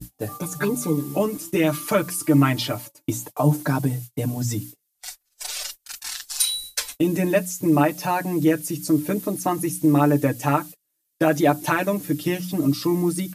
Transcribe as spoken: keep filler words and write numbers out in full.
des Einzelnen und der Volksgemeinschaft ist Aufgabe der Musik. In den letzten Maitagen jährt sich zum fünfundzwanzigsten Male der Tag, da die Abteilung für Kirchen- und Schulmusik